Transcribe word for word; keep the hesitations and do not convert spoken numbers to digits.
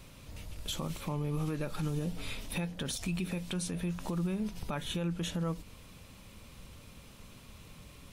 Short form এভাবে দেখানো যায়। ফ্যাক্টরস, কি কি ফ্যাক্টরস এফেক্ট করবে? Partial pressure of